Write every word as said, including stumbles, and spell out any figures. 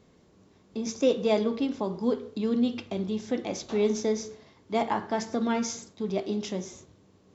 instead they are looking for good unique and different experiences that are customised to their interests